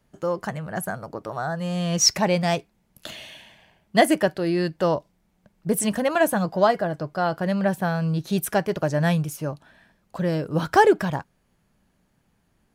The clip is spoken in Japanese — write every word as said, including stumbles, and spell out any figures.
と金村さんのことはね叱れない。なぜかというと、別に金村さんが怖いからとか金村さんに気使ってとかじゃないんですよ。これ分かるから。